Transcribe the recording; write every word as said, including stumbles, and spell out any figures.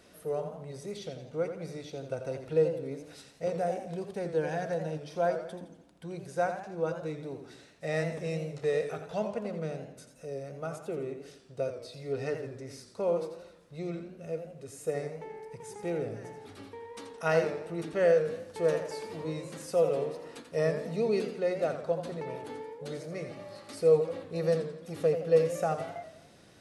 from a musician, a great musician that I played with, and I looked at their hand and I tried to do exactly what they do. And in the accompaniment uh, mastery that you'll have in this course, you'll have the same experience. I prepared tracks with solos, and you will play the accompaniment with me. So even if I play some